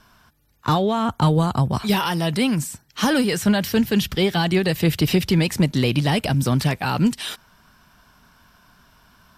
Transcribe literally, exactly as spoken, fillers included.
Aua, aua, aua. Ja, allerdings. Hallo, hier ist hundertfünf in Spreeradio, der fünfzig fünfzig Mix mit Ladylike am Sonntagabend.